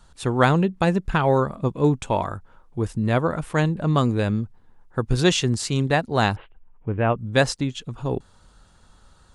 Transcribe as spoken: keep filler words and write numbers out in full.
Surrounded by the power of O-Tar, with never a friend among them, her position seemed at last without vestige of hope.